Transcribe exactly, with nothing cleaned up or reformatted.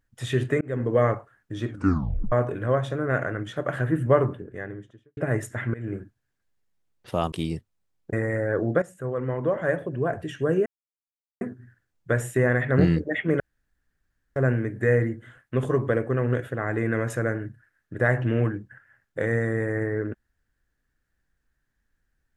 تيشيرتين جنب بعض، جيبتين جنب بعض، اللي هو عشان انا انا مش هبقى خفيف برضه، يعني مش تيشيرت هيستحملني. فاهم اكيد. آه وبس، هو الموضوع هياخد وقت شوية، بس يعني احنا ممكن امم. نحمي مثلا من الداري، نخرج بلكونة ونقفل علينا مثلا، بتاعة مول. آه